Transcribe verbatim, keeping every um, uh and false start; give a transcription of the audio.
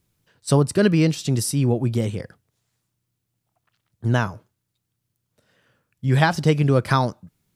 So it's going to be interesting to see what we get here. Now, you have to take into account